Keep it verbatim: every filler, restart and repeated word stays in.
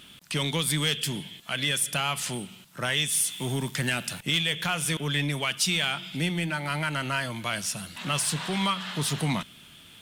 kiongozi wetu aliyestaafu Rais Uhuru Kenyatta, ile kazi uliniwachia mimi nang'ang'ana nayo mbaya sana, nasukuma kusukuma.